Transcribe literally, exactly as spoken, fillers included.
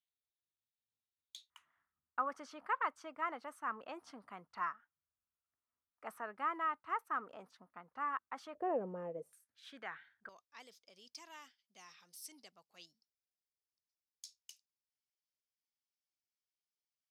A wace shekara ce Ghana ta samu ‘yancin kanta? Ƙasar Ghana ta samu ‘yancin kanta a shekarar Maris shida ga alif ɗari tara da hamsin da bakwai.